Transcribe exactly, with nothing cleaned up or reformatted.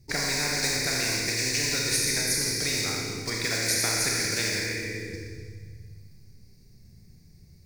Camminare lentamente, giungendo a destinazione prima, poiché la distanza è più breve.